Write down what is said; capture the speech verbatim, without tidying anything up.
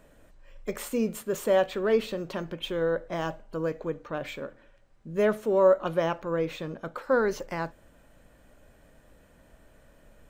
exceeds the saturation temperature at the liquid pressure. Therefore, evaporation occurs at